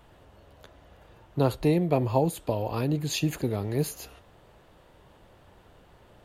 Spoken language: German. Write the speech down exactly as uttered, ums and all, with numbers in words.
Nachdem beim Hausbau einiges schiefgegangen ist